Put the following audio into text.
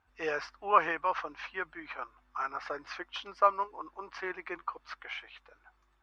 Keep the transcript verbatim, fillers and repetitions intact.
Er ist Urheber von vier Büchern, einer Science-Fiction-Sammlung und unzähligen Kurzgeschichten.